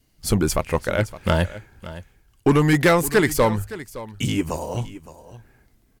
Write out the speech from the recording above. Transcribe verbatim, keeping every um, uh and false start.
som blir svartrockare. Nej. Nej. Och de är ganska, är liksom, ganska liksom evil. evil.